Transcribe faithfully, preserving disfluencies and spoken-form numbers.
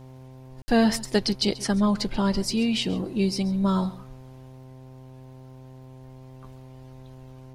First, the digits are multiplied as usual using mul.